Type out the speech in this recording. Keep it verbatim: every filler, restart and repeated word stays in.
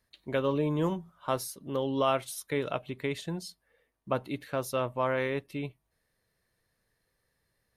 Gadolinium has no large-scale applications, but it has a variety